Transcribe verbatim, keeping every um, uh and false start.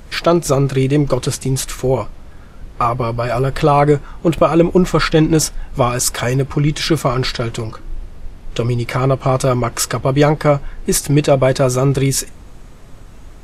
stand Sandri dem Gottesdienst vor. Aber bei aller Klage und bei allem Unverständnis war es keine politische Veranstaltung. Dominikanerpater Max Capabianca ist Mitarbeiter Sandris